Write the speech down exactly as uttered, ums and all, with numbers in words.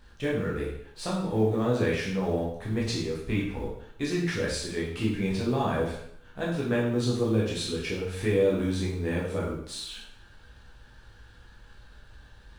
Generally, some organization or committee of people is interested in keeping it alive, and the members of the legislature fear losing their votes.